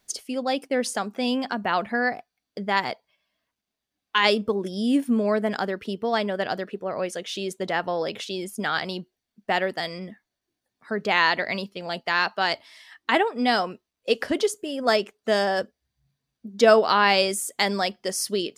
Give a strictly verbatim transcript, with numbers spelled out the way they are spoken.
feel like there's something about her that I believe more than other people. I know that other people are always like, she's the devil, like she's not any better than her dad or anything like that. But I don't know. It could just be like the doe eyes and like the sweet